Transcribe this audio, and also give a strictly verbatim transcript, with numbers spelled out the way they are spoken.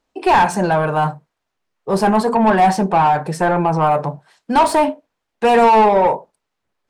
¿Y qué hacen, la verdad? O sea, no sé cómo le hacen para que sea más barato. No sé, pero